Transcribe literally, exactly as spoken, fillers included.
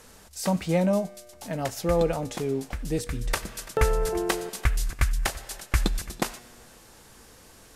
some piano, and I'll throw it onto this beat.